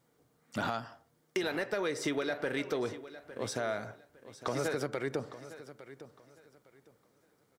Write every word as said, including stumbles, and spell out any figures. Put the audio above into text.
Ajá. Y la neta, güey, sí huele a perrito, güey. O sea, cosas que ese perrito. Cosas que ese perrito.